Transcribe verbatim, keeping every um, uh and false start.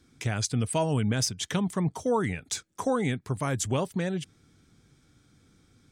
Cast and the following message come from Corient. Corient provides wealth management.